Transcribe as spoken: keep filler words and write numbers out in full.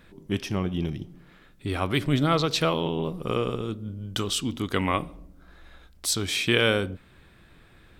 většina lidí neví. Já bych možná začal uh, DOS útokama, což je